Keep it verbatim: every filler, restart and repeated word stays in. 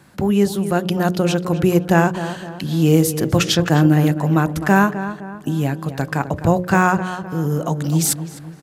jest z uwagi na to, że kobieta jest postrzegana jako matka, jako taka opoka, ognisko.